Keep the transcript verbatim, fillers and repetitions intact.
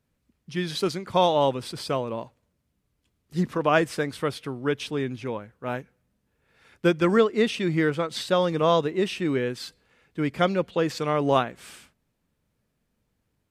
Jesus doesn't call all of us to sell it all. He provides things for us to richly enjoy, right? The, the real issue here is not selling it all. The issue is, do we come to a place in our life